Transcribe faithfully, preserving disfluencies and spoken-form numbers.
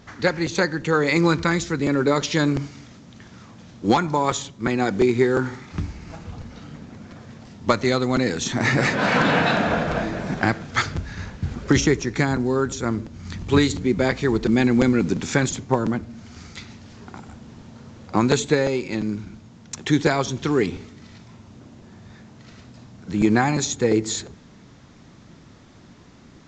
Deputy Secretary England, thanks for the introduction. One boss may not be here, but the other one is. I appreciate your kind words. I'm pleased to be back here with the men and women of the Defense Department. On this day in two thousand three, the United States